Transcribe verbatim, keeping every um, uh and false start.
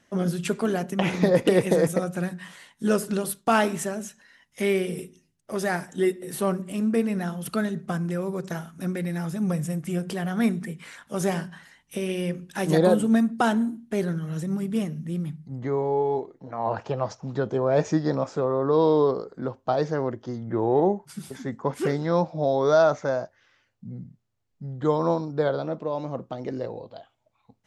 tomar su chocolate, imagínate que esa es otra. Los, los paisas, eh, o sea, le- son envenenados con el pan de Bogotá, envenenados en buen sentido, claramente. O sea, eh, allá Mira, consumen pan, pero no lo hacen muy bien, dime. yo, no, es que no, yo te voy a decir que no solo lo- los paisas, porque yo, que soy costeño, joda, o sea, yo no, de verdad no he probado mejor pan que el de Bogotá.